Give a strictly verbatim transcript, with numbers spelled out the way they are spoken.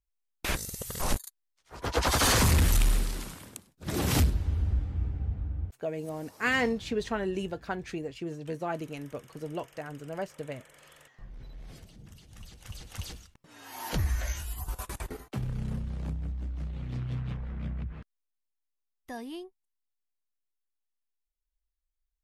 going on, and she was trying to leave a country that she was residing in, but because of lockdowns and the rest of it.